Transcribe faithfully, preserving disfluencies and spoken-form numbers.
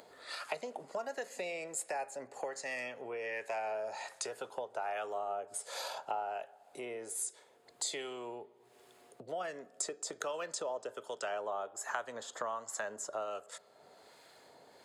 I think one of the things that's important with uh, difficult dialogues uh, is to One, to, to go into all difficult dialogues having a strong sense of